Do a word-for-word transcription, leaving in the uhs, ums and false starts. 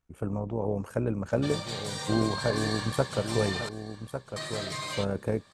في الموضوع، هو مخلل مخلل ومسكر شويه ومسكر شويه فك